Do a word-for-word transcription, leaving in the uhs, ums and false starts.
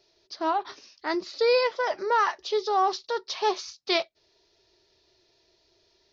and see if it matches our statistics.